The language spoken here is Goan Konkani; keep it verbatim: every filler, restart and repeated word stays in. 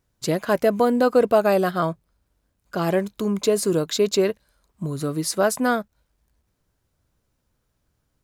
म्हजें खातें बंद करपाक आयलां हांव, कारण तुमचे सुरक्षेचेर म्हजो विस्वास ना.